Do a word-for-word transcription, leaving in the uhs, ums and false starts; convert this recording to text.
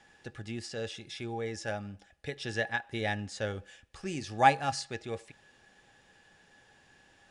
the producer. She she always um, pitches it at the end. So please write us with your feedback.